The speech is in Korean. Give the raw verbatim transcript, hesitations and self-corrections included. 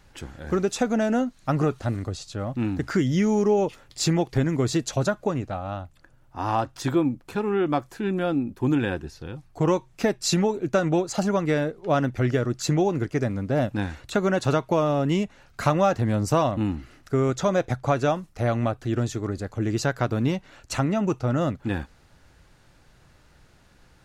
그렇죠. 예. 그런데 최근에는 안 그렇다는 것이죠. 음. 그 이유로 지목되는 것이 저작권이다. 아, 지금 캐롤을 막 틀면 돈을 내야 됐어요? 그렇게 지목, 일단 뭐 사실관계와는 별개로 지목은 그렇게 됐는데, 네. 최근에 저작권이 강화되면서, 음. 그 처음에 백화점, 대형마트 이런 식으로 이제 걸리기 시작하더니 작년부터는, 네.